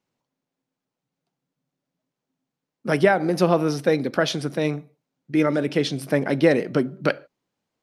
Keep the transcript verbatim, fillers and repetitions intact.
Like, yeah, mental health is a thing, depression's a thing, being on medication's a thing, I get it, but but